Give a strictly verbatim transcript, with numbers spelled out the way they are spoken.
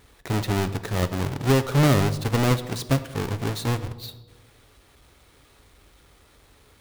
continued the cardinal, your commands to the most respectful of your servants.